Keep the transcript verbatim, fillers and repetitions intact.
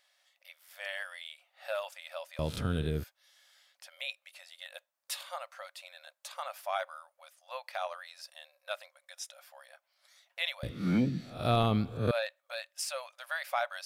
a very healthy, healthy alternative to meat because you get a ton of protein and a ton of fiber with low calories and nothing but good stuff for you. Anyway, um, but but so they're very fibrous.